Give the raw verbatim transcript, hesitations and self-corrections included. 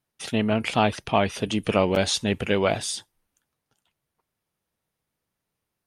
neu mewn llaeth poeth ydy brywes neu brywes.